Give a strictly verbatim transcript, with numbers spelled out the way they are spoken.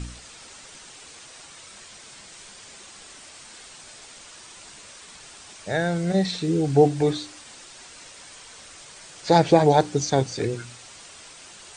آه ماشي، وبوبوس صاحب صاحبه حتى تسعة وتسعين.